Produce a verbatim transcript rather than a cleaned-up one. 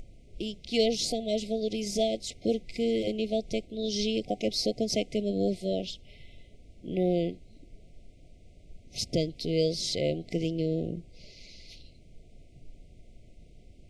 e que hoje são mais valorizados porque a nível de tecnologia qualquer pessoa consegue ter uma boa voz. No... Portanto, eles é um bocadinho...